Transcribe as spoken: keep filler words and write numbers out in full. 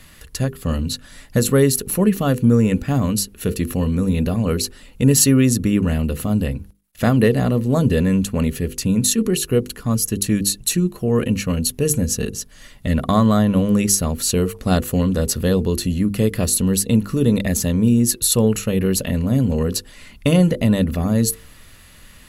Tech Firms, has raised forty-five million pounds, fifty-four million dollars, in a Series B round of funding. Founded out of London in twenty fifteen, Superscript constitutes two core insurance businesses, an online-only self-serve platform that's available to U K customers including S M Es, sole traders, and landlords, and an advised